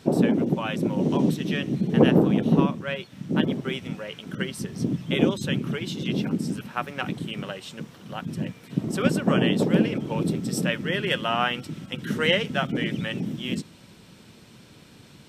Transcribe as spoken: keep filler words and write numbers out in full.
so it requires more oxygen, and therefore your heart rate and your breathing rate increases. It also increases your chances of having that accumulation of blood lactate. So as a runner, it's really important to stay really aligned and create that movement. Use